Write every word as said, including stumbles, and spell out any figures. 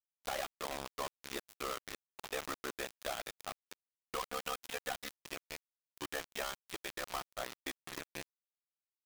I don't know the service. Them represent God. No, no, no, you got it. To them can't give it them a time.